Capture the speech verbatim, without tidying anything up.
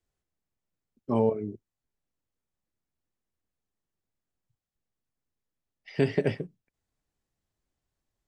Oi.